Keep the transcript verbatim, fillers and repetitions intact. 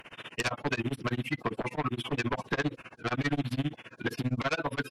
Et après, on a des musiques magnifiques. Franchement, le son est mortel. La mélodie, c'est une balade en fait.